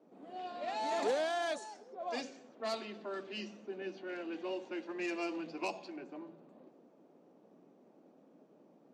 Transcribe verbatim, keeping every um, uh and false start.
Yes! This rally for peace in Israel is also for me a moment of optimism.